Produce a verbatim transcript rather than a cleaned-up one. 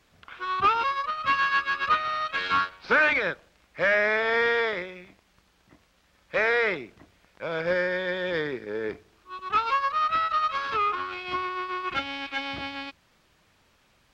Sing it. Hey, hey, uh, hey, hey.